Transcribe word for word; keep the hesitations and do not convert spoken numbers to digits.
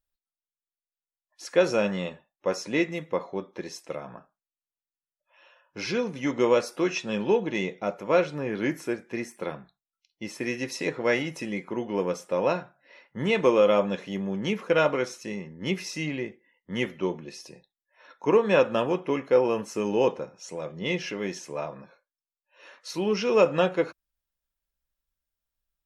Сказание. Последний поход Тристрама. Жил в юго-восточной Логрии отважный рыцарь Тристрам, и среди всех воителей круглого стола не было равных ему ни в храбрости, ни в силе, ни в доблести, кроме одного только Ланселота, славнейшего из славных. Служил, однако,